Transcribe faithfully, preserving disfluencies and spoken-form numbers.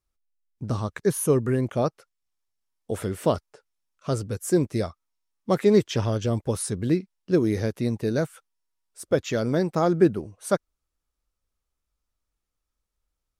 Daħak is-Sur Brincat u fil-fatt ħasbet Cynthia ma kienitx xi ħaġa impossibbli li wieħed jintilef, speċjalment għal bidu sak